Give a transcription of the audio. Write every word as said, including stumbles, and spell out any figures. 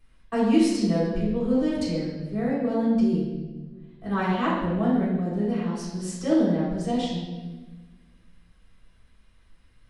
I used to know the people who lived here very well indeed, and I had been wondering whether the house was still in their possession.